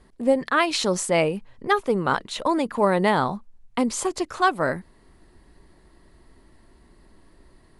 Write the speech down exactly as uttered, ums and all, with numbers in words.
Then I shall say, nothing much, only Coronel, and such a clever.